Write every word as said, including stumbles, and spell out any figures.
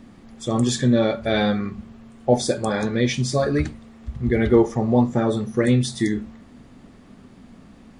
So I'm just going to um, offset my animation slightly. I'm going to go from one thousand frames to